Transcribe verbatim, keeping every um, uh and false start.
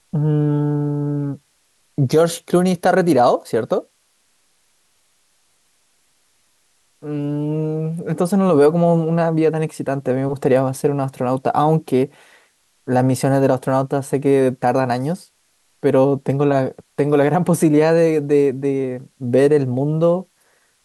Mm, George Clooney está retirado, ¿cierto? Mm, entonces no lo veo como una vida tan excitante. A mí me gustaría ser un astronauta, aunque las misiones de los astronautas sé que tardan años, pero tengo la, tengo la gran posibilidad de, de- de ver el mundo